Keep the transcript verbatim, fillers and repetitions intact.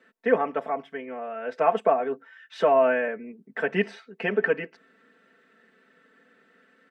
det er jo ham, der fremtvinger straffesparket. Så øh, kredit, kæmpe kredit